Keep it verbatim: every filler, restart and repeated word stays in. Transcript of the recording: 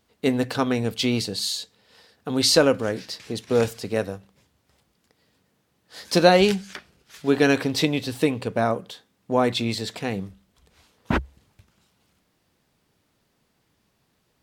in the coming of Jesus, and we celebrate his birth together. Today, we're going to continue to think about why Jesus came.